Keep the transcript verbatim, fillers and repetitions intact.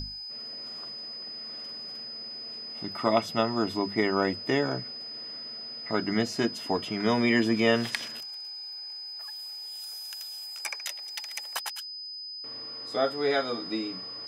The cross member is located right there. Hard to miss it. It's fourteen millimeters again. So after we have the, the